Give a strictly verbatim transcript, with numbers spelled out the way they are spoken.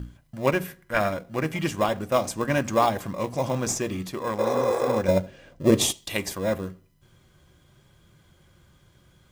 What if uh, what if you just ride with us? We're going to drive from Oklahoma City to Orlando, Florida, which takes forever.